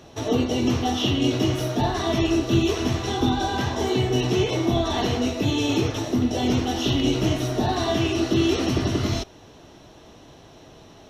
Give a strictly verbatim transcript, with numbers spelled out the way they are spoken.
Ой, да не наши ты старенький, маленький, маленький, да не наши ты старенький.